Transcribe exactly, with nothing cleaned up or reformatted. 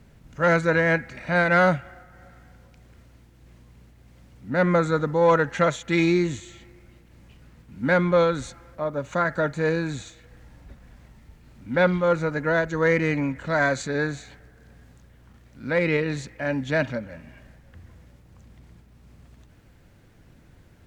President Hanna, members of the Board of Trustees, members of the faculties, members of the graduating classes, ladies and gentlemen.